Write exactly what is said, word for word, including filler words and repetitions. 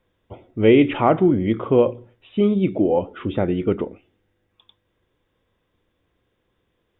为茶茱萸科新翼果属下的一个种。